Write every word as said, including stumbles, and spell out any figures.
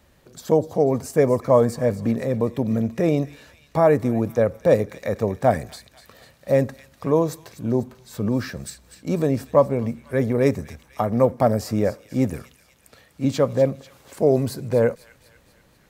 So-called stablecoins have been able to maintain parity with their peg at all times. And closed-loop solutions, even if properly regulated, are no panacea either. Each of them forms their